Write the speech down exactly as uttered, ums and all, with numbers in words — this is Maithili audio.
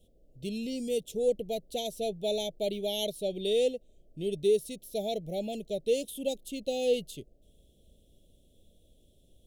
दिल्लीमे छोट बच्चासभ वला परिवारसभ लेल निर्देशित शहर भ्रमण कतेक सुरक्षित अछि?